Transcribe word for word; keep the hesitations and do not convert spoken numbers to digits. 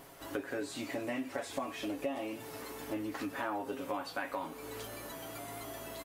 because you can then press function again and you can power the device back on.